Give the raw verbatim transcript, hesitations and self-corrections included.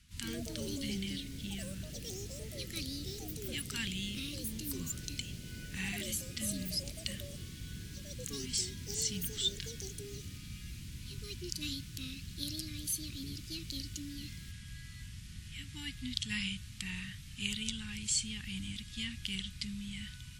antuu energiaa, joka liikkuu kohti äärestämystä pois sinusta. Ja voit nyt lähettää erilaisia energiakertymiä. Ja voit nyt lähettää erilaisia energiakertymiä